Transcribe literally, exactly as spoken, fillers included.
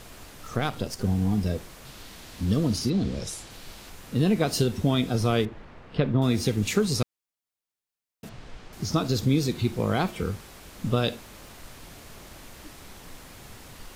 crap that's going on that no one's dealing with. And then it got to the point, as I kept going to these different churches, it's not just music people are after, but